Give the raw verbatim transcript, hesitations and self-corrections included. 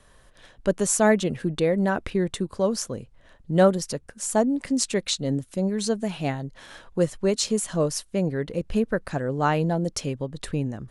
But the sergeant, who dared not peer too closely, noticed a sudden constriction in the fingers of the hand with which his host fingered a paper cutter lying on the table between them.